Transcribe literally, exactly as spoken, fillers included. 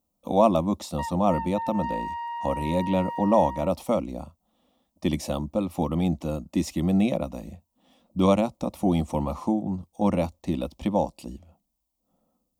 Och alla vuxna som arbetar med dig har regler och lagar att följa. Till exempel får de inte diskriminera dig. Du har rätt att få information och rätt till ett privatliv.